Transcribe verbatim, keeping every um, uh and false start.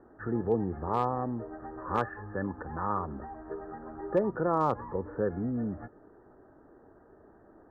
šli oni vám, až sem k nám. Tenkrát to se ví,